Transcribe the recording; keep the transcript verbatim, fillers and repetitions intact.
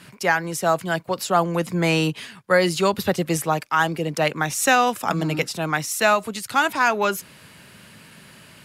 down on yourself and you're like, what's wrong with me? Whereas your perspective is like, I'm going to date myself. I'm mm. going to get to know myself, which is kind of how I was